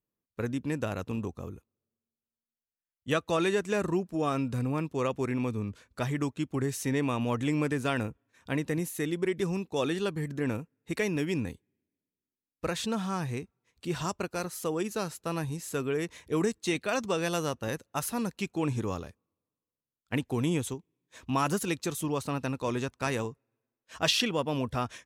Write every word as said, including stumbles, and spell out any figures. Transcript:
प्रदीपने दारातून डोकावलं. या कॉलेजातल्या रूपवान धनवान पोरापोरींमधून काही डोकी पुढे सिनेमा मॉडेलिंगमध्ये जाणं आणि त्यांनी सेलिब्रिटी होऊन कॉलेजला भेट देणं हे काही नवीन नाही. प्रश्न हा आहे की हा प्रकार सवयीचा असतानाही सगळे एवढे चेकाळत बघायला जात आहेत असा नक्की कोण हिरो आलाय. आणि कोणीही असो, माझंच लेक्चर सुरू असताना त्यानं कॉलेजात काय यावं? असशील बाबा मोठा,